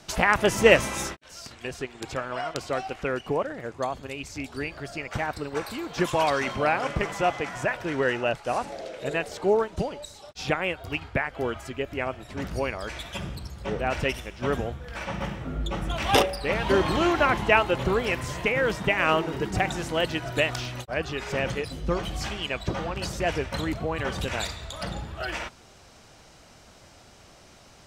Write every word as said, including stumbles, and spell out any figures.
Half assists. Missing the turnaround to start the third quarter. Eric Rothman, A C Green, Christina Kaplan with you. Jabari Brown picks up exactly where he left off, and that's scoring points. Giant leap backwards to get beyond the three-point arc without taking a dribble. Vander Blue knocks down the three and stares down the Texas Legends bench. Legends have hit thirteen of twenty-seven three-pointers tonight.